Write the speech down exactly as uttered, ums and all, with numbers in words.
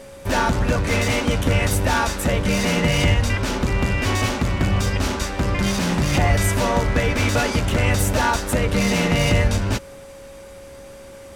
Stop looking and you can't stop taking it in. Heads full, baby, but you can't stop taking it in.